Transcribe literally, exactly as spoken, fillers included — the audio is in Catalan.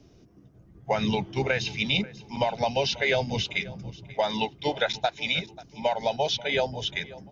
Quan l'octubre és finit, mor la mosca i el mosquit; quan l'octubre està finit, mor la mosca i el mosquit.